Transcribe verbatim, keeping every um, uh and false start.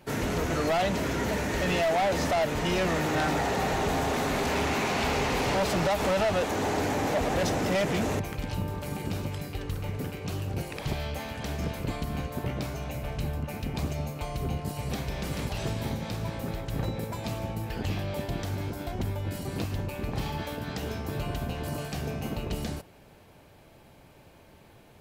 A bit of rain. Anyhow, it started here, and um, awesome duck weather, but not the best for camping.